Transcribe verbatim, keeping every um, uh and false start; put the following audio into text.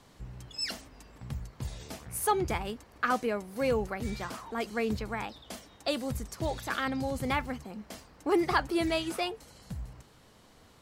Someday, I'll be a real ranger, like Ranger Ray, able to talk to animals and everything. Wouldn't that be amazing?